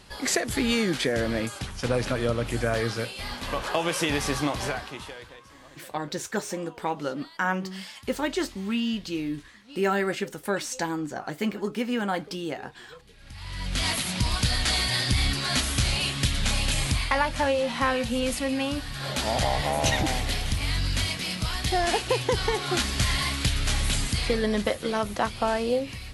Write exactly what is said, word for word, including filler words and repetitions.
Except for you, Jeremy. Today's not your lucky day, is it? But obviously this is not exactly showcasing... ...are discussing the problem, and if I just read you the Irish of the first stanza, I think it will give you an idea. I like how he, how he is with me. Feeling a bit loved up, are you?